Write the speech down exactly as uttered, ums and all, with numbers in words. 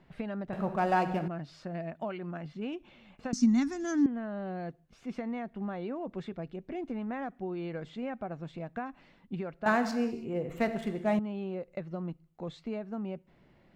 αφήναμε τα κοκαλάκια μας ε, όλοι μαζί. Θα συνέβαιναν ε, στις εννέα του Μαΐου, όπως είπα και πριν, την ημέρα που η Ρωσία παραδοσιακά γιορτάζει, ε, φέτος ειδικά είναι η εβδομηκοστή έβδομη